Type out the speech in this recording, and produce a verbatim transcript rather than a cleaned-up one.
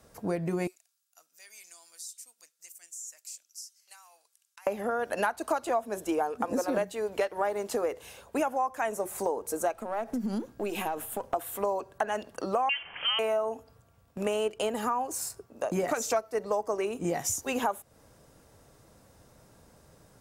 We're doing a very enormous troop with different sections. Now, I heard, not to cut you off, Miz D, I'm, I'm going to let you get right into it. We have all kinds of floats, is that correct? Mm-hmm. We have a float, and then large scale, made in-house, yes. constructed locally. Yes. We have